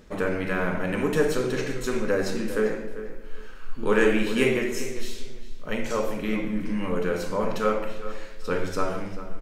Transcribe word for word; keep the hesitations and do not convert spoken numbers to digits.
Und dann wieder meine Mutter zur Unterstützung oder als Hilfe. Oder wie hier jetzt einkaufen gehen üben oder Smalltalk, solche Sachen.